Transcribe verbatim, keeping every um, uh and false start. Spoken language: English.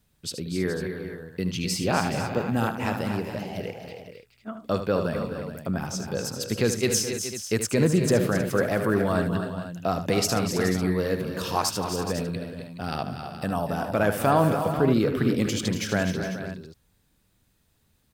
a year in G C I, but not have any of the headache of building a massive business, because it's it's, it's going to be different for everyone uh, based on where you live and cost of living um, and all that. But I've found a pretty a pretty interesting trend